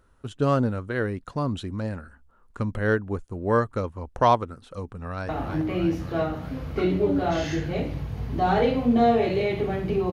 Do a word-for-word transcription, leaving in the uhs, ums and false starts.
was done in a very clumsy manner compared with the work of a Providence opener.